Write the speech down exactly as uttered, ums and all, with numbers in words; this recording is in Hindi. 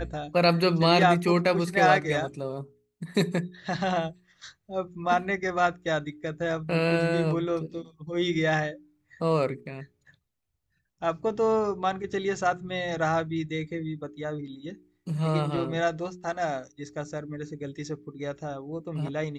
था। पर अब जब मार चलिए दी आपको चोट, अब उसके पूछने आ बाद क्या गया। मतलब अब मारने के बाद क्या दिक्कत है, अब कुछ भी अब बोलो तो तो हो ही गया है। और क्या। आपको तो मान के चलिए साथ में रहा भी, देखे भी, बतिया भी लिए, हाँ लेकिन जो हाँ मेरा दोस्त था ना, जिसका सर मेरे से गलती से फूट गया था, वो तो हाँ। मिला ही नहीं।